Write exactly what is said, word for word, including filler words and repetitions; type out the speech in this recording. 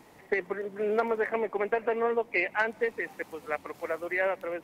Este, nada más déjame comentar, Arnoldo, que antes este, pues la Procuraduría a través